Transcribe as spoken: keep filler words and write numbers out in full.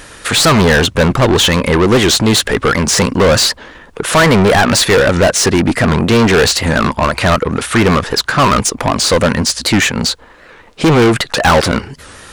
for some years been publishing a religious newspaper in Saint Louis, but finding the atmosphere of that city becoming dangerous to him on account of the freedom of his comments upon Southern institutions, he moved to Alton.